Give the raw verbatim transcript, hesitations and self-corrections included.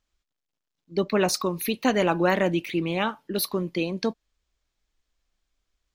Dopo la sconfitta della guerra di Crimea, lo scontento